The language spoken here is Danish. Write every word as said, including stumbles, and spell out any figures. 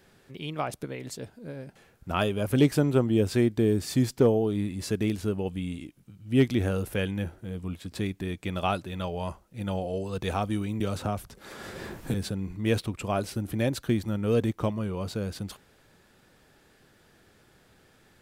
en envejsbevægelse. Øh. Nej, i hvert fald ikke sådan, som vi har set øh, sidste år i, i særdeleshed, hvor vi virkelig havde faldende øh, volatilitet øh, generelt ind over, ind over året, og det har vi jo egentlig også haft øh, sådan mere strukturelt siden finanskrisen, og noget af det kommer jo også af central